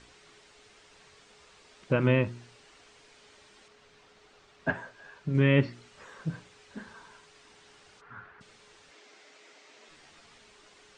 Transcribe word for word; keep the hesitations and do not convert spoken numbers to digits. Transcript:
تمام. ماشي.